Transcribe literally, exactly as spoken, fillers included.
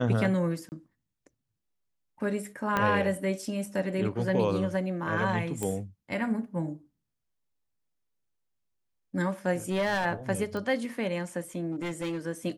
Aham. Pequeno Urso. Cores claras, É, daí tinha a história dele eu com os amiguinhos concordo. Era muito animais. bom. Era muito bom. Não, Era muito fazia, bom fazia mesmo. toda a diferença, assim, desenhos assim.